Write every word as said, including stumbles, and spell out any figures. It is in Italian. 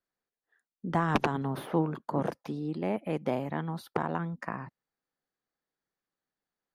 Davano sul cortile ed erano spalancati.